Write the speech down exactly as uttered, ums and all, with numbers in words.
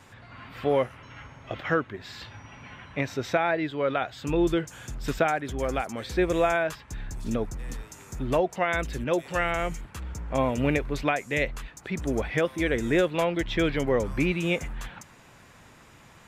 for a purpose. And societies were a lot smoother. Societies were a lot more civilized. No, low crime to no crime. Um, when it was like that, people were healthier, they lived longer, children were obedient.